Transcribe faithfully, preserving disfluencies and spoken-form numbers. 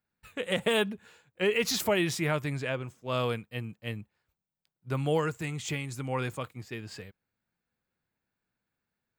And it's just funny to see how things ebb and flow, and, and, and the more things change, the more they fucking stay the same.